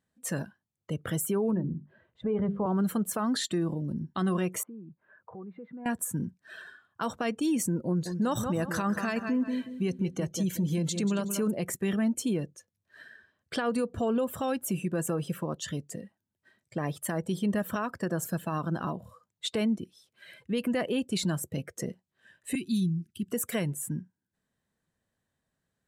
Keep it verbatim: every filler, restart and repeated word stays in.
Depressionen, schwere Formen von Zwangsstörungen, Anorexie, chronische Schmerzen. Auch bei diesen und, und noch, noch mehr Krankheiten, Krankheiten wird mit der tiefen Hirnstimulation experimentiert. Claudio Pollo freut sich über solche Fortschritte. Gleichzeitig hinterfragt er das Verfahren auch, ständig, wegen der ethischen Aspekte. Für ihn gibt es Grenzen.